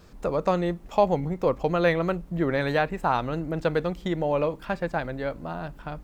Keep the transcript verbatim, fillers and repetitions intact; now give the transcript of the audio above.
แต่ว่าตอนนี้พ่อผมเพิ่งตรวจพบมะเร็งแล้วมันอยู่ในระยะที่สามแล้วมันจำเป็นต้องคีโมแล้วค่าใช้จ่ายมันเยอะมากครับ